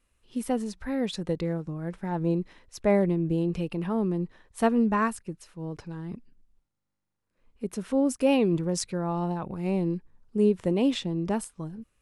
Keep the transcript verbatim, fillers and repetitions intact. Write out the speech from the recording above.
He says his prayers to the dear Lord for having spared him being taken home, and seven baskets full tonight. It's a fool's game to risk your all that way and leave the nation desolate.